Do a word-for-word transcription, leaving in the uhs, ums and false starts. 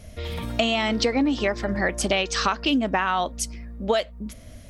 And you're going to hear from her today talking about what